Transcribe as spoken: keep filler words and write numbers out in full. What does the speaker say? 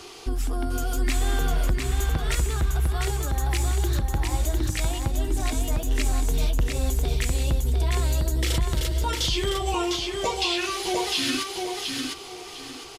What you want, what you want, what you want.